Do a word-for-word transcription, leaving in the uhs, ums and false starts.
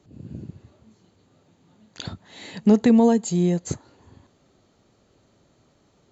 ну ты молодец